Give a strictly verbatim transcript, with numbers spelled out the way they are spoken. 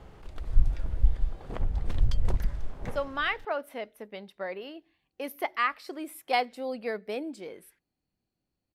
So my pro tip to Binge Birdie is to actually schedule your binges.